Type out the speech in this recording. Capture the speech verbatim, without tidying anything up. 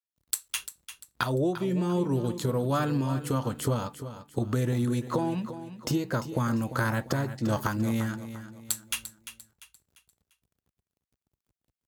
Awobi ma oruko curuwal ma ocwak ocwak obedo i wi kom tye ka kwano karatac lok angea.